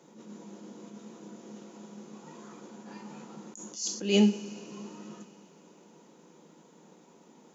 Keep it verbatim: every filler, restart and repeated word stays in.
сплин